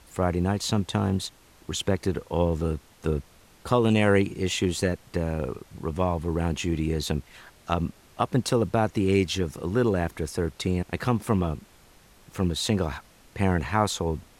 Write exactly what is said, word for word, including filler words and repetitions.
Friday night sometimes, respected all the, the culinary issues that uh, revolve around Judaism. Um, up until about the age of a little after thirteen, I come from a from a single parent household